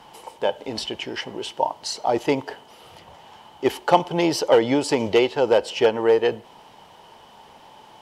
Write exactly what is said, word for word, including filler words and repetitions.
that institutional response. I think if companies are using data that's generated